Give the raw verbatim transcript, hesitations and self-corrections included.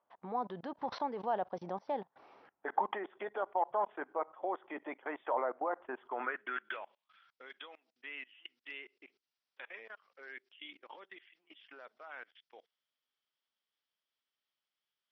moins de deux pour cent des voix à la présidentielle. Écoutez, ce qui est important, c'est pas trop ce qui est écrit sur la boîte, c'est ce qu'on met dedans. Euh, donc des idées claires euh, qui redéfinissent la base pour